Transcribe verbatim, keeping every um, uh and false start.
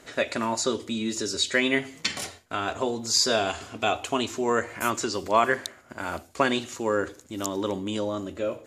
that can also be used as a strainer. Uh, it holds uh, about twenty-four ounces of water, uh, plenty for, you know, a little meal on the go.